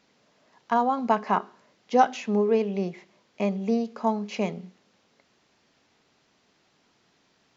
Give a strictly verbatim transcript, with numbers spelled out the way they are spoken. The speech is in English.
Awang Bakar George Murray Reith and Lee Kong Chian